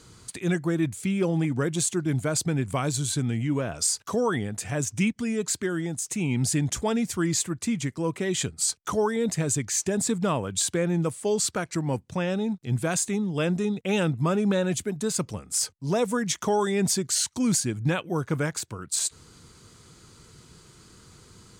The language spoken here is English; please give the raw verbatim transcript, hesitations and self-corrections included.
Integrated fee-only registered investment advisors in the U S, Corient has deeply experienced teams in twenty-three strategic locations. Corient has extensive knowledge spanning the full spectrum of planning, investing, lending, and money management disciplines. Leverage Corient's exclusive network of experts